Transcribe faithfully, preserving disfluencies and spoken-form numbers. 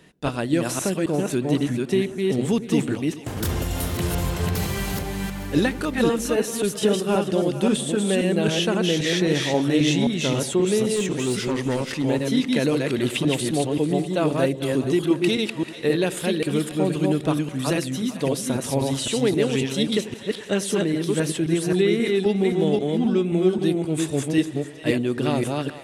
Par ailleurs, cinquante députés ont voté blanc. La COP vingt-sept se tiendra dans deux semaines à Sharm el-Sheikh en Égypte, un sommet sur le changement climatique. Alors que les financements promis tardent à être débloqués, l'Afrique veut prendre une part plus active dans sa transition énergétique. Un sommet qui va se dérouler au moment où le monde est confronté à une grave